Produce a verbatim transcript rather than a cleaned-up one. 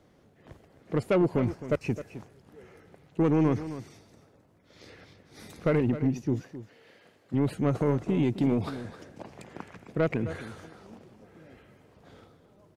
Простав ухом, торчит. Вот вон он. Форель не поместился. Не усмахал, я кинул. Пратлин.